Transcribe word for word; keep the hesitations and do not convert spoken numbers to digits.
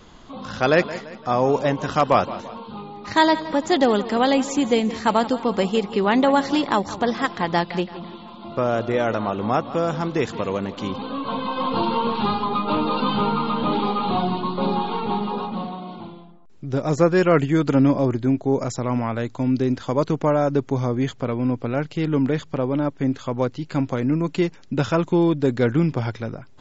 خلک او انتخابات. خلک په څه ډول کولای شي د انتخاباتو په بهیر کې ونډه واخلي او خپل حق ادا کړي؟ په دې اړه معلومات په همدې خپرونه کې. د ازادي رادیو درنو اوریدونکو السلام علیکم. د انتخاباتو په اړه د پوهاوي خپرونو په لړ کې لومړی خپرونه په انتخاباتي کمپاینونو کې د خلکو د ګډون په هکله ده.